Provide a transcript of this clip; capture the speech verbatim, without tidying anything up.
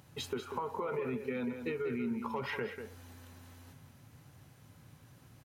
Franco-américaine Evelyn Crochet.